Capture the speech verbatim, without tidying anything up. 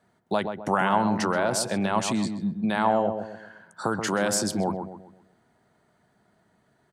like, like brown, brown dress, dress, and now and she's now her dress is more